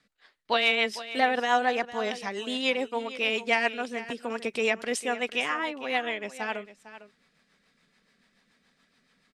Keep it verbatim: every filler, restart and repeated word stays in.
Pues la verdad ahora ya puedes salir, es como que ya no sentís como que aquella presión de que, ay, voy a regresar.